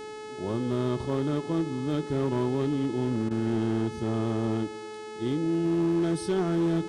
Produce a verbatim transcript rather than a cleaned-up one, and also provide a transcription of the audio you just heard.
وما خلق الذكر والأنثى إن سعيكم